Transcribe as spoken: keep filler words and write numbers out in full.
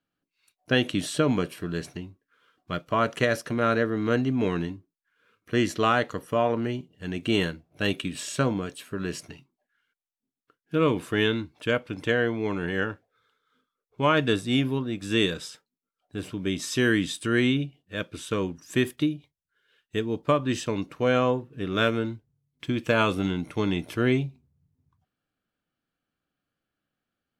Thank you so much for listening. My podcasts come out every Monday morning. Please like or follow me. And again, thank you so much for listening. Hello, friend. Chaplain Terry Warner here. Why does evil exist? This will be Series three, Episode fifty. It will publish on twelve eleven two thousand twenty-three.